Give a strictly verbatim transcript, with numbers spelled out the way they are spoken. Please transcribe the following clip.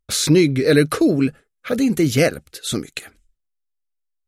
snygg eller cool hade inte hjälpt så mycket.